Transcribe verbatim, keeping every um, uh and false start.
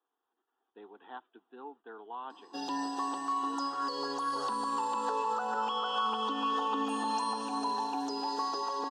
They would have to build their lodging system.